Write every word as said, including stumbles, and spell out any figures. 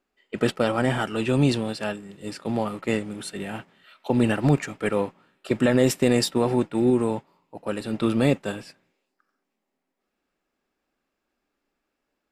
y pues poder manejarlo yo mismo. O sea, es como algo que me gustaría combinar mucho, pero ¿qué planes tienes tú a futuro o cuáles son tus metas?